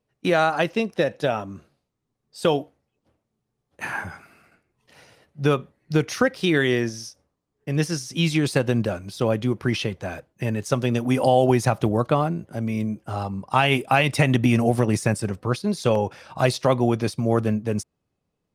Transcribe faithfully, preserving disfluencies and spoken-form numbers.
Yeah, I think that um, so the the trick here is, and this is easier said than done, so I do appreciate that, and it's something that we always have to work on. I mean, um, I I tend to be an overly sensitive person, so I struggle with this more than than